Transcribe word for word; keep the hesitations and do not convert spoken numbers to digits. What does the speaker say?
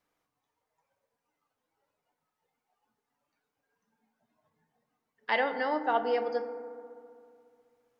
I don't know if I'll be able to